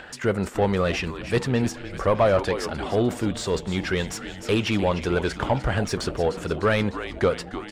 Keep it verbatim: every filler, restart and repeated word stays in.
driven formulation, vitamins, probiotics, and whole food sourced nutrients, A G one delivers comprehensive support for the brain, gut,